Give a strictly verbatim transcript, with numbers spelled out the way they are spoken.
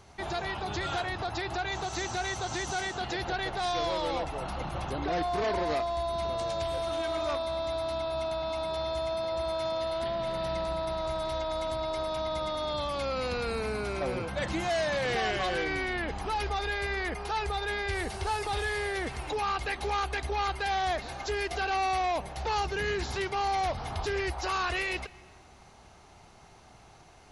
Chicharito, Chicharito, Chicharito, Chicharito, Chicharito, Chicharito. Ya no hay prórroga. ¿De quién? ¡Del Madrid! ¡Del Madrid! ¡Del Madrid! ¡Cuate, cuate, cuate! ¡Chicharo! ¡Padrísimo! ¡Chicharito!